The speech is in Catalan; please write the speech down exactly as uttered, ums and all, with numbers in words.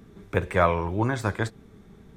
perquè algunes d'aquestes